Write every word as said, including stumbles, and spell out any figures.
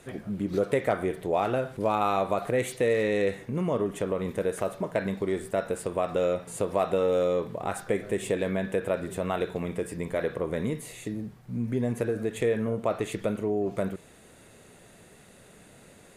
Biblioteca virtuală va, va crește numărul celor interesați, măcar din curiozitate, să vadă, să vadă aspecte și elemente tradiționale comunității din care proveniți și, bineînțeles, de ce nu, poate și pentru, pentru